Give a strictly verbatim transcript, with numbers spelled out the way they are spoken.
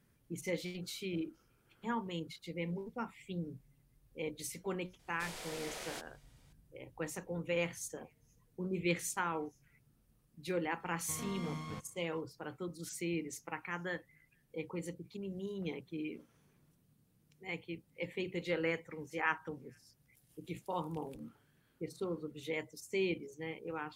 E se a gente realmente estiver muito afim é, de se conectar com essa, é, com essa conversa universal, de olhar para cima, para os céus, para todos os seres, para cada é, coisa pequenininha que, né, que é feita de elétrons e átomos, e que formam pessoas, objetos, seres, né? Eu acho